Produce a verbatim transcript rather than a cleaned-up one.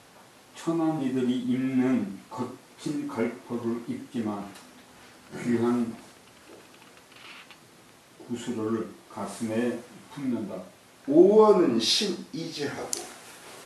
처남이들이 입는 거친 갈포를 입지만 귀한 구슬을 가슴에 품는다. 오월은 심이지하고